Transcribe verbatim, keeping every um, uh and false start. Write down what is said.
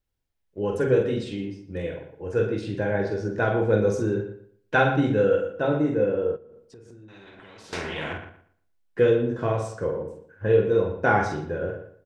我这个地区没有，我这个地区大概就是大部分都是当地的当地的就是水啊，跟 Costco 还有那种大型的。